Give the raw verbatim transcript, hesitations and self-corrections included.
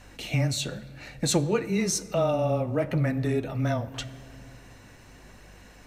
cancer. And so what is a recommended amount?